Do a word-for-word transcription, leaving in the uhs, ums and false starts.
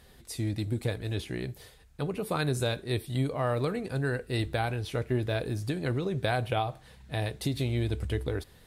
to the bootcamp industry. And what you'll find is that if you are learning under a bad instructor that is doing a really bad job at teaching you the particulars,